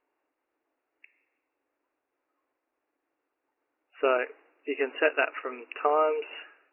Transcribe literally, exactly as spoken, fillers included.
So you can set that from times